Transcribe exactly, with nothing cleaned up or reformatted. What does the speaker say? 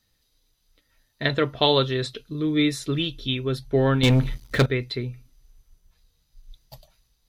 Anthropologist Louis Leakey was born in Kabete.